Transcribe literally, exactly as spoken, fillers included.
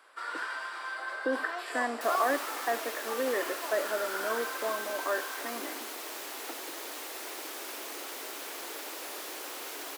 Fuchs turned to art as a career despite having no formal art training.